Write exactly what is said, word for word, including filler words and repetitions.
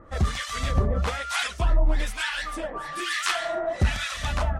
Bring it, bring it, bring it back. The following is not a test.